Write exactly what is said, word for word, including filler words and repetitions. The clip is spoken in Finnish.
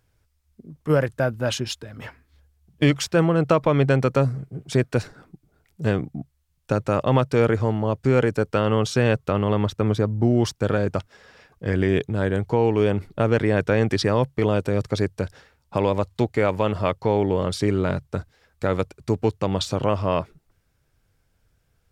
pyörittää tätä systeemiä. Yksi tämmöinen tapa, miten tätä sitten tätä amatöörihommaa pyöritetään, on se, että on olemassa tämmöisiä boostereita, eli näiden koulujen äveriäitä entisiä oppilaita, jotka sitten haluavat tukea vanhaa kouluaan sillä, että käyvät tuputtamassa rahaa